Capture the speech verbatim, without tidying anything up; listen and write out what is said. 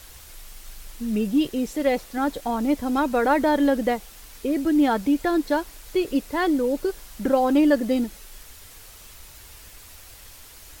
मिगी इस रेस्तरां च औने थमां बड़ा डर लगदा ऐ। एह् बुनियादी ढांचा ते इत्थै लोक डरौने लगदे न।